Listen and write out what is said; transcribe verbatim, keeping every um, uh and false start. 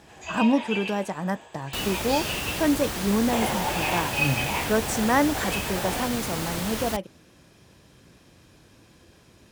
아무 교류도 하지 않았다. 그리고 현재 이혼한 상태다. 음. 그렇지만 가족들과 상의해서 원만히 해결하겠다.